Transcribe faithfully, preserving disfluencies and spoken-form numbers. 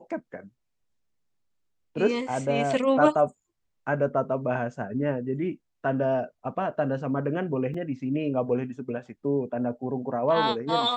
bokep kan. Terus iya ada sih, tata ada tata bahasanya. Jadi tanda apa tanda sama dengan bolehnya di sini, nggak boleh di sebelah situ. Tanda kurung kurawal oh, bolehnya oh, di